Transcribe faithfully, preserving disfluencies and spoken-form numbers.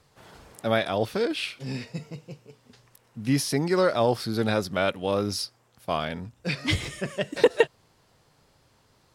Am I elfish? The singular elf Susan has met was fine.